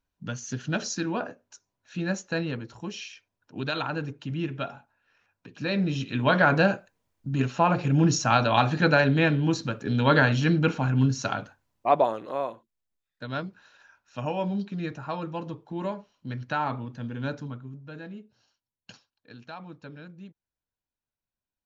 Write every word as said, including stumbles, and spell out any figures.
بس في نفس الوقت في ناس تانية بتخش، وده العدد الكبير بقى، بتلاقي ان ج- الوجع ده بيرفع لك هرمون السعادة. وعلى فكرة ده علميا مثبت ان وجع الجيم بيرفع هرمون السعادة. طبعا اه. تمام. فهو ممكن يتحول برضو الكورة من تعب وتمرينات ومجهود بدني. التعب والتمرينات دي